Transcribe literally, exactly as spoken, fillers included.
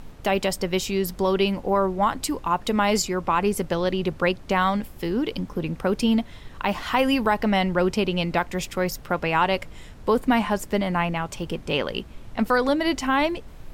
digestive issues, bloating, or want to optimize your body's ability to break down food, including protein, I highly recommend rotating in Doctor's Choice Probiotic. Both my husband and I now take it daily. And for a limited time,